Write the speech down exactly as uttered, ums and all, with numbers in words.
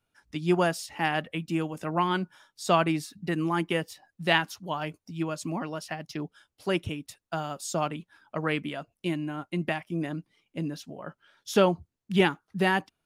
The U S had a deal with Iran. Saudis didn't like it. That's why the U S more or less had to placate uh, Saudi Arabia in uh, in backing them in this war. So, yeah, that